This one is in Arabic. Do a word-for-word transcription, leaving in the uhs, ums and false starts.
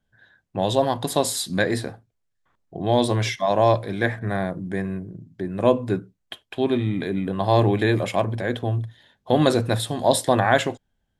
معظمها قصص بائسة. ومعظم الشعراء اللي احنا بن بنردد طول ال- النهار وليل الأشعار بتاعتهم، هم ذات نفسهم أصلا عاشوا